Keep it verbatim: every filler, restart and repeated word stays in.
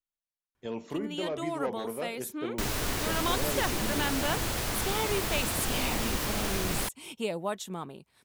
El fruit de la vídua gorda és pelut. You're a monster, remember? Scary face, scary face. Here, watch mommy.